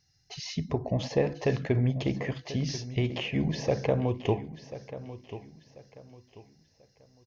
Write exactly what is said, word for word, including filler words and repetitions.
Participe aux concerts tels que Mickey Curtis et Kyu Sakamoto.